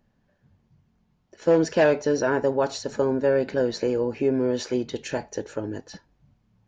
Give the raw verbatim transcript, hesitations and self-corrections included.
The film's characters either watch the film very closely or humorously detracted from it.